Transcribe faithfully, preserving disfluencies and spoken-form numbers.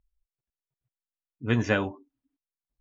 ונזהו.